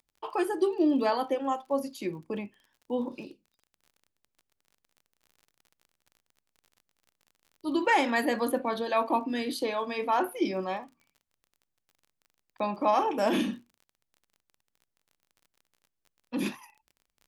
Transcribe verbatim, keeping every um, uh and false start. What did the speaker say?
uma coisa do mundo, ela tem um lado positivo. Por, por, tudo bem, mas aí você pode olhar o copo meio cheio ou meio vazio, né? Concorda?